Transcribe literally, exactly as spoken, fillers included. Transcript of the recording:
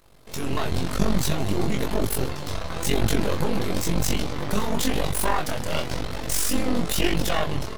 这漫以铿锵有力的步子，见证着工业兴起、高质量发展的新篇章。